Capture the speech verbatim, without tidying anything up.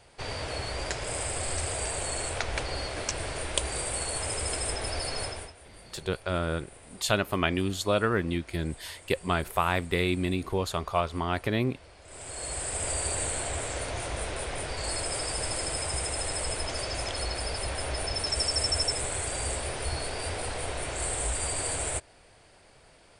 To uh, sign up for my newsletter, and you can get my five-day mini course on cause marketing.